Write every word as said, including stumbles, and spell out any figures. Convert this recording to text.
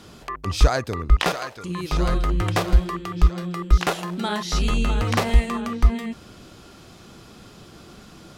Entscheidungen, Entscheidungen, die Wunschmaschinen.